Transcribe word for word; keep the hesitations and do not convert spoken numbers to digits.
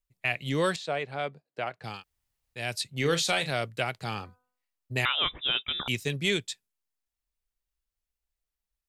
at your site hub dot com. That's your site hub dot com. Now, Ethan Butte.